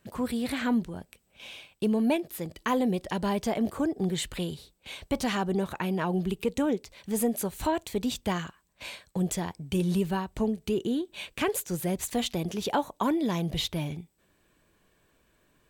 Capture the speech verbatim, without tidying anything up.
Kuriere Hamburg. Im Moment sind alle Mitarbeiter im Kundengespräch. Bitte habe noch einen Augenblick Geduld. Wir sind sofort für dich da. Unter deliver punkt de kannst du selbstverständlich auch online bestellen.